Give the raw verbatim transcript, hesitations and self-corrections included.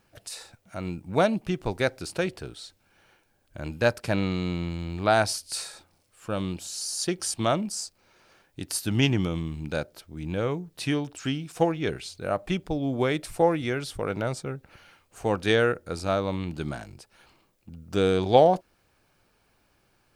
And when people get the status, and that can last from six months, it's the minimum that we know, till three, four years. There are people who wait four years for an answer for their asylum demand. The law